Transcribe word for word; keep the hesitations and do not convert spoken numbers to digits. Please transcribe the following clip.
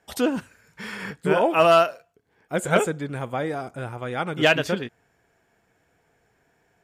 Du auch? Aber... Also, hast du den Hawaii, äh, Hawaiianer gespielt? Ja, natürlich.